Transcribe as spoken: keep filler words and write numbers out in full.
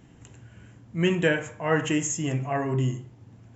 MINDEF R J C and R O D